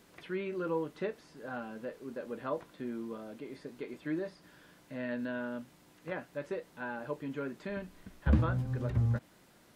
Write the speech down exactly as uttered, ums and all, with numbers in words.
three little tips uh, that that would help to uh, get you get you through this. And uh, yeah, that's it. Uh, I hope you enjoy the tune. Have fun. Good luck with the practice.